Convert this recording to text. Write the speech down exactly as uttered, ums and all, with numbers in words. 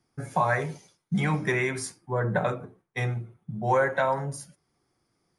Five new graves were dug in Boyertown's